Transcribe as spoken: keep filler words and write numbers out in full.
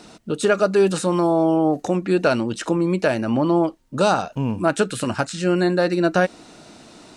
どちらかというとそのコンピューターの打ち込みみたいなものが、うん、まあちょっとそのはちじゅうねんだい的なタイ